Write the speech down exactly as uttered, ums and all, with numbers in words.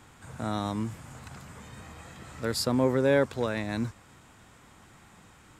Um, there's some over there playing.